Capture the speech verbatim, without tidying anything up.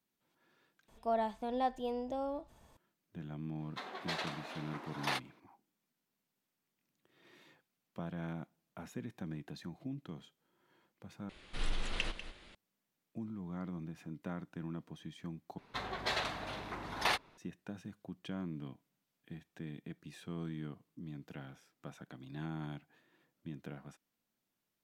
Corazón latiendo del amor incondicional por uno mismo. Para hacer esta meditación juntos, vas a un lugar donde sentarte en una posición cómoda. Si estás escuchando este episodio mientras vas a caminar, mientras vas